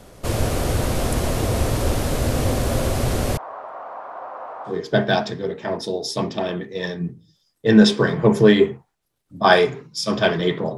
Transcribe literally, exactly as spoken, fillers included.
We expect that to go to council sometime in, in the spring, hopefully by sometime in April.